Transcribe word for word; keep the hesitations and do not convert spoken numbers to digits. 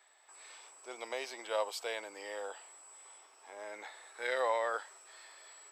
did an amazing job of staying in the air. And there are